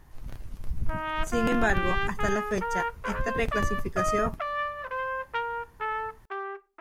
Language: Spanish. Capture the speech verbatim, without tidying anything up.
Sin embargo, hasta la fecha, esta reclasificación